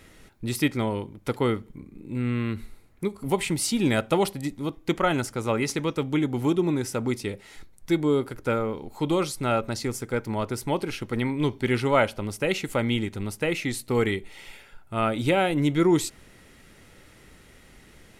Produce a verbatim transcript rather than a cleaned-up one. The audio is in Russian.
Действительно, такой... М- Ну, в общем, сильный от того, что... Вот ты правильно сказал, если бы это были бы выдуманные события, ты бы как-то художественно относился к этому, а ты смотришь и поним... ну, переживаешь там настоящие фамилии, там настоящие истории. Я не берусь